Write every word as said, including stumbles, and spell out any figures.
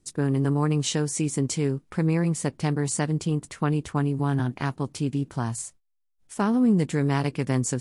Spoon in the Morning Show Season two, premiering September seventeenth, twenty twenty-one on Apple T V plus. Following the dramatic events of